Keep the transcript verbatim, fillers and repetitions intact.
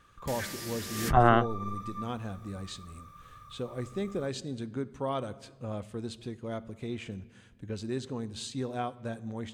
cost it was the year uh-huh. before when we did not have the Icynene. So I think that Icynene is a good product uh, for this particular application because it is going to seal out that moisture